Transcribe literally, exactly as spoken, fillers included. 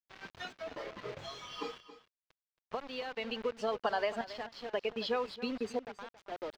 Bon dia, benvinguts al Penedès en xarxa d'aquest dijous vint-i-set de març de dos